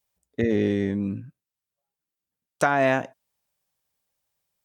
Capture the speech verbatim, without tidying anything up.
Øhm, der er